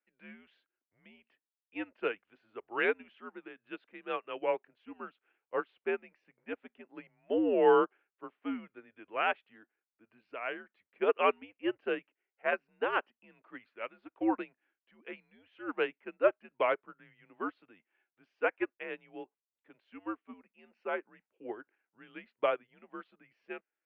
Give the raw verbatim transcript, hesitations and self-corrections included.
reduce meat intake. This is a brand new survey that just came out. Now, while consumers are spending significantly more for food than they did last year, the desire to cut on meat intake has not increased. That is according to a new survey conducted by Purdue University. The second annual Consumer Food Insight Report released by the university's Center